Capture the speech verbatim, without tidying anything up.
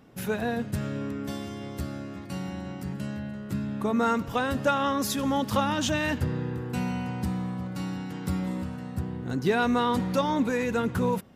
Fait comme un printemps sur mon trajet, un diamant tombé d'un coffre.